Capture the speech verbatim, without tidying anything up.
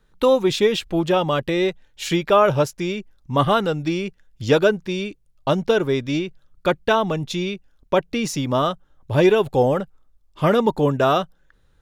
તો વિશેષ પૂજા માટે શ્રીકાળહસ્તી, મહાનંદી, યગંતી, અંતરવેદી, કટ્ટામંચી, પટ્ટિસીમા, ભૈરવકોણ, હણમકોંડા,